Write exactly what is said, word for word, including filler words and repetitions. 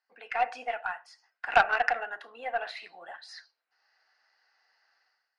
complicats i drapats, que remarquen l'anatomia de les figures.